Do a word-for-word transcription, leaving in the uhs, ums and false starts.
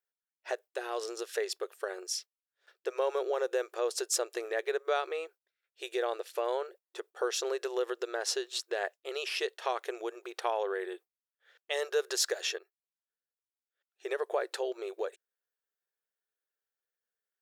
had thousands of Facebook friends. The moment one of them posted something negative about me, he'd get on the phone to personally deliver the message that any shit talking wouldn't be tolerated. End of discussion. He never quite told me what